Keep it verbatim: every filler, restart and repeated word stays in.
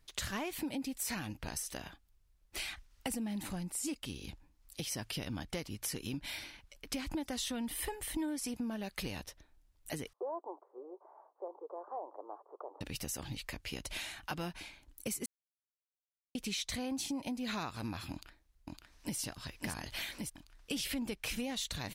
Streifen in die Zahnpasta. Also mein Freund Siggi, ich sag ja immer Daddy zu ihm, der hat mir das schon fünf null sieben Mal erklärt. Also irgendwie werden wir da reingemacht, so ganz habe ich das auch nicht kapiert. Aber es ist die Strähnchen in die Haare machen. Ist ja auch egal. Ich finde Querstreifen